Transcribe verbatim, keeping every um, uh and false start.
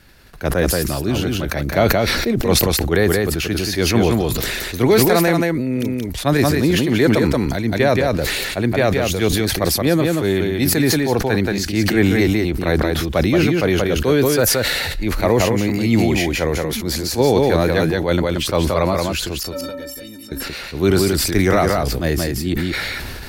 катаетесь на лыжах, на коньках, или просто, просто гуляете, подышите свежим воздухом. С другой, С другой стороны, стороны, смотрите, смотрите нынешним летом, летом Олимпиада. Олимпиада, Олимпиада ждет ждет спортсменов и любителей спорта. Олимпийские игры летние пройдут в Париже, Париж готовится, и в хорошем, и не в очень хорошем смысле слова. Вот я на днях буквально почитал информацию, что гостиница вырастет в три раза, знаете,